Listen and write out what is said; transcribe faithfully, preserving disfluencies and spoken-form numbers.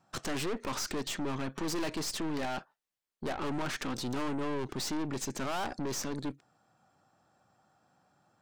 partagé parce que tu m'aurais posé la question il y a, il y a un mois, je t'aurais dit non, non, impossible, et cetera. Mais c'est vrai que depuis